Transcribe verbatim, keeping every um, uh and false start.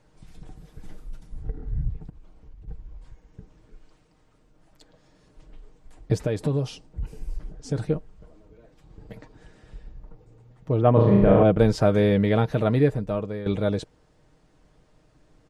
¿Estáis todos? Sergio. Venga. Pues damos inicio a la rueda de prensa de Miguel Ángel Ramírez, entrenador del Real España.